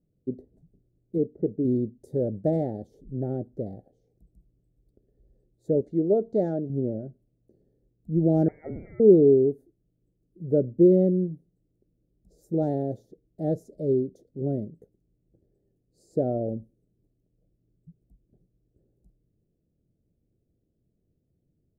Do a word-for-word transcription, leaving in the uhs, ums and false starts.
it to be to bash, not dash. So if you look down here, you want to remove the bin slash sh link. So